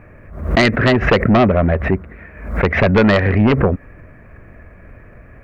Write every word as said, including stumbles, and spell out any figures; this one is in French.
intrinsèquement dramatique. Fait que ça donnait rien pour moi.